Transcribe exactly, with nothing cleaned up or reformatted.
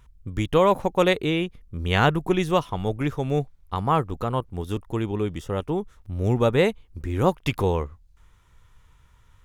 বিতৰকসকলে এই ম্যাদ উকলি যোৱা সামগ্ৰীসমূহ আমাৰ দোকানত মজুত কৰিবলৈ বিচৰাটো মোৰ বাবে বিৰক্তিকৰ।